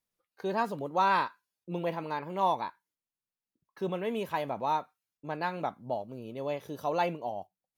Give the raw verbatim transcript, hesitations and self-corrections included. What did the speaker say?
คือถ้าสมมุติว่ามึงไปทำงานข้างนอกอะคือมันไม่มีใครแบบว่ามานั่งแบบบอกมึงอย่างงี้นะเว้ยคือเขาไล่มึงออก